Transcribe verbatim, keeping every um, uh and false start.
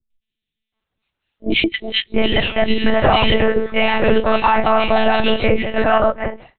development